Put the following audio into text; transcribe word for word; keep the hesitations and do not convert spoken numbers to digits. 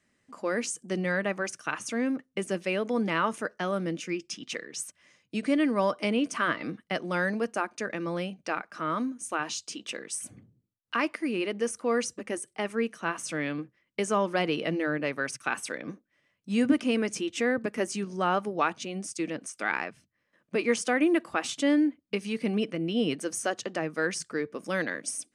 Course, the Neurodiverse Classroom, is available now for elementary teachers. You can enroll anytime at learnwithdremily.com slash teachers. I created this course because every classroom is already a neurodiverse classroom. You became a teacher because you love watching students thrive, but you're starting to question if you can meet the needs of such a diverse group of learners.